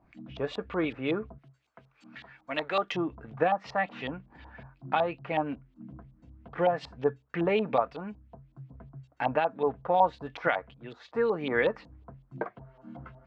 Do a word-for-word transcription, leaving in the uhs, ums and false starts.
just a preview. When I go to that section, I can press the play button and that will pause the track. You'll still hear it,